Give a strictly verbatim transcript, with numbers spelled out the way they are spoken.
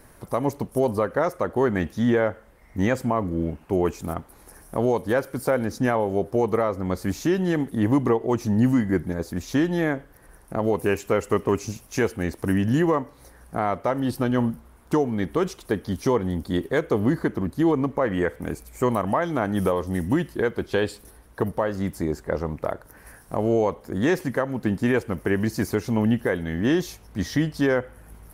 Потому что под заказ такой найти я не смогу точно. Вот, я специально снял его под разным освещением и выбрал очень невыгодное освещение. Вот, я считаю, что это очень честно и справедливо. Там есть на нем темные точки, такие черненькие. Это выход рутила на поверхность. Все нормально, они должны быть. Это часть композиции, скажем так. Вот. Если кому-то интересно приобрести совершенно уникальную вещь, пишите.